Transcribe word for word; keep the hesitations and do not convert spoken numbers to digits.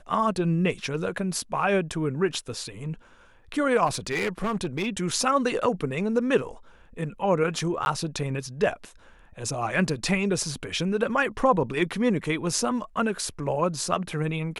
art and nature that conspired to enrich the scene, curiosity prompted me to sound the opening in the middle, in order to ascertain its depth, as I entertained a suspicion that it might probably communicate with some unexplored subterranean